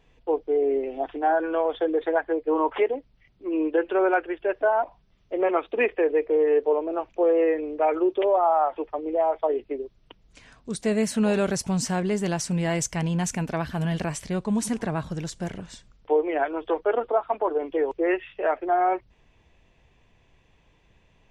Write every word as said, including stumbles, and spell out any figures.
porque al final no es el desenlace que uno quiere. Dentro de la tristeza es menos triste, de que por lo menos pueden dar luto a su familia fallecido. Usted es uno de los responsables de las unidades caninas que han trabajado en el rastreo. ¿Cómo es el trabajo de los perros? Pues mira, nuestros perros trabajan por venteo, que es al final